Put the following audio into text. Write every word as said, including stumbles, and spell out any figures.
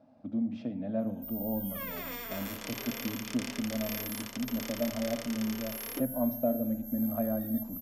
okuduğum bir şey neler oldu o olmadı yani. Bence çok çok diye bir şey yok. Şundan anlayabilirsiniz. Mesela ben hayatım boyunca hep Amsterdam'a gitmenin hayalini kurdum.